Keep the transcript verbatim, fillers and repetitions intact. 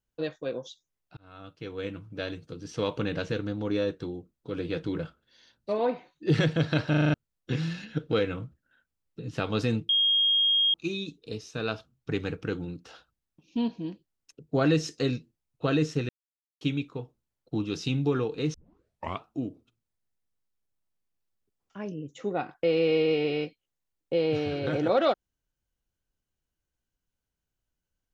de fuegos. Ah, qué bueno. Dale, entonces te voy a poner a hacer memoria de tu colegiatura. Hoy, Bueno, pensamos en... Y esa es la primera pregunta. ¿Cuál es el, cuál es el químico cuyo símbolo es A U? ay, lechuga. Eh, eh, el oro.